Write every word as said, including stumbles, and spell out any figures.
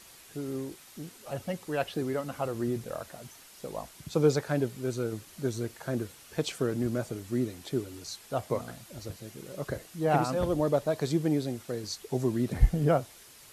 who I think we actually we don't know how to read their archives so well. So there's a kind of there's a there's a kind of pitch for a new method of reading too in this Definitely. book, as I take it. Okay. Yeah. Can you say a little bit more about that? Because you've been using the phrase overreading. Yeah.